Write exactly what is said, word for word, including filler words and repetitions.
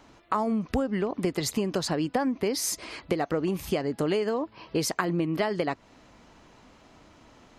a un pueblo de trescientos habitantes de la provincia de Toledo, es Almendral de la